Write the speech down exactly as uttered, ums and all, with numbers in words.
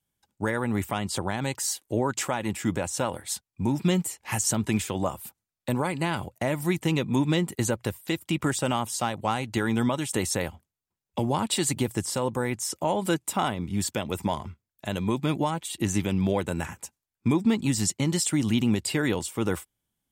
Rare and refined ceramics, or tried and true bestsellers, Movement has something she'll love. And right now, everything at Movement is up to fifty percent off site-wide during their Mother's Day sale. A watch is a gift that celebrates all the time you spent with Mom. And a Movement watch is even more than that. Movement uses industry-leading materials for their